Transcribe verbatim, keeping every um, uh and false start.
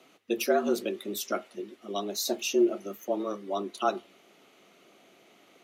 The trail has been constructed along a section of the former Wonthaggi.